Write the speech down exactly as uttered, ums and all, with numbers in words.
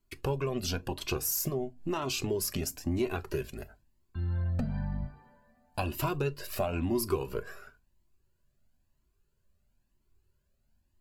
Pogląd, że podczas snu nasz mózg jest nieaktywny. Alfabet fal mózgowych.